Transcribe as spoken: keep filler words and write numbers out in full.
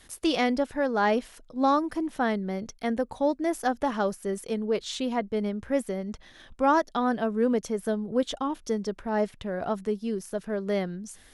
The end of her life, long confinement, and the coldness of the houses in which she had been imprisoned brought on a rheumatism which often deprived her of the use of her limbs.